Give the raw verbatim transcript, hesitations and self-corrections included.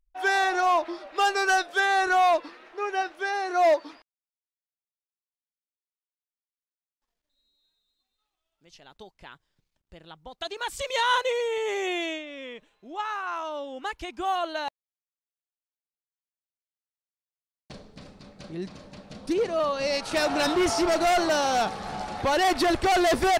Vero! Ma non è vero! Non è vero! Invece la tocca per la botta di Massimiani! Wow! Ma che gol! Il tiro e c'è un grandissimo gol! Pareggia il Colleferro!